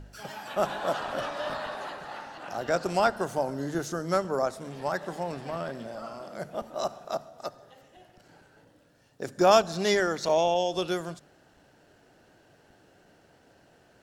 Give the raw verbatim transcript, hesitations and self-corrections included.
I got the microphone. You just remember, I, the microphone's mine now. If God's near, it's all the difference.